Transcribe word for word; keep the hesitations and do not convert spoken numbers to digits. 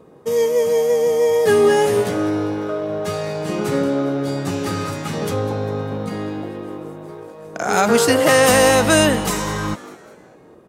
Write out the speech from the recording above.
I wish that heaven